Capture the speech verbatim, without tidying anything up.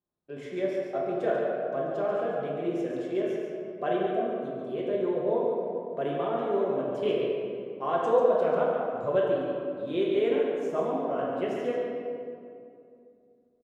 Celsius अपि च पञ्चाशत् डिग्री सेल्सियस् परिमितम् इत्येतयोः परिमाणयोर्मध्ये आचोपचः भवति, एतेन समं राज्यस्य